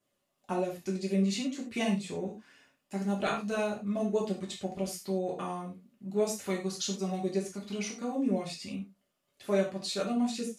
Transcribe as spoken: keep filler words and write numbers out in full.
ale w tych dziewięćdziesięciu pięciu tak naprawdę mogło to być po prostu a, głos twojego skrzywdzonego dziecka, które szukało miłości. Twoja podświadomość jest